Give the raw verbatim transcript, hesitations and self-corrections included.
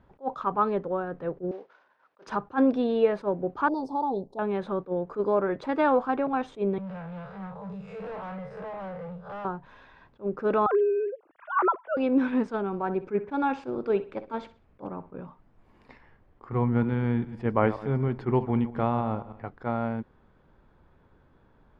꼭 가방에 넣어야 되고 그 자판기에서 뭐 파는 사람 입장에서도 그거를 최대한 활용할 수 있는 게 아니라 그냥 거기 규정 안에 들어가야 되니까 좀 그런 적인 면에서는 많이 불편할 수도 있겠다 싶더라고요. 그러면은 이제 말씀을 들어보니까 약간